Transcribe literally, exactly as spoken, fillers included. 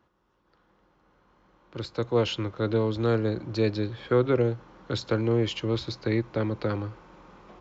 простоквашино когда узнали дядя федора остальное из чего состоит тама тама